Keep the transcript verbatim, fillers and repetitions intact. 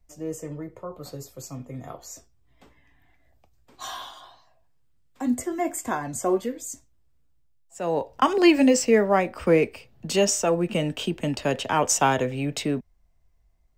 this and repurpose this for something else. Until next time, soldiers. So I'm leaving this here right quick just so we can keep in touch outside of YouTube.